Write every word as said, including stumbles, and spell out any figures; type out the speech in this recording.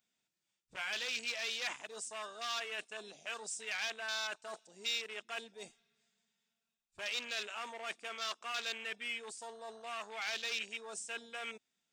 فعليه أن يحرص غاية الحرص على تطهير قلبه، فإن الأمر كما قال النبي صلى الله عليه وسلم: